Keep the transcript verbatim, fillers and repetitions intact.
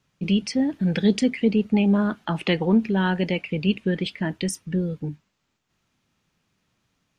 Kredite an dritte Kreditnehmer auf der Grundlage der Kreditwürdigkeit des Bürgen.